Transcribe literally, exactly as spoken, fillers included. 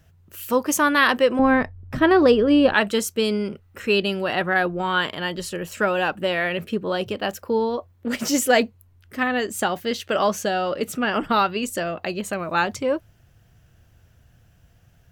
focus on that a bit more. Kind of lately, I've just been creating whatever I want, and I just sort of throw it up there, and if people like it, that's cool, which is like kind of selfish, but also it's my own hobby, so I guess I'm allowed to.